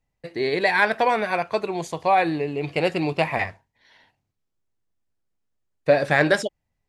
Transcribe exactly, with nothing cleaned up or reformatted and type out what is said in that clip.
الى على طبعا على قدر المستطاع ال- الامكانيات المتاحه يعني. ف- فهندسه